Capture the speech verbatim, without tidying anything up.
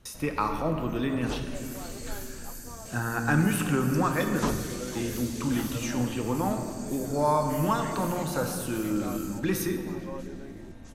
C'était à rendre de l'énergie. Un, un muscle moins raide, et donc tous les tissus environnants, aura moins tendance à se blesser